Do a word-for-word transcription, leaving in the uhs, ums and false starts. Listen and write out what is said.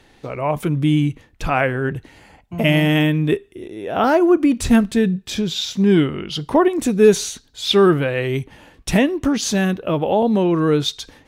I'd often be tired, mm-hmm. and I would be tempted to snooze. According to this survey, ten percent of all motorists